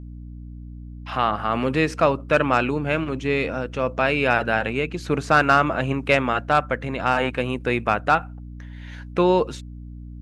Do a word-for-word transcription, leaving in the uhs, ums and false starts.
हाँ हाँ, मुझे इसका उत्तर मालूम है। मुझे अ, चौपाई याद आ रही है कि सुरसा नाम अहिन कै माता, पठिन आई कहीं तो ही बाता। तो